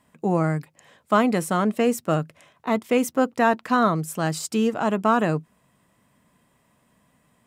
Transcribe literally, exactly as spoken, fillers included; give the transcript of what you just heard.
org. Find us on Facebook at facebook dot com slash Steve Adubato.